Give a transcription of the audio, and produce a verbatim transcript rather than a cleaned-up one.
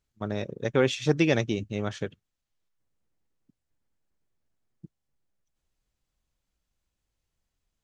মানে একেবারে শেষের দিকে নাকি এই মাসের?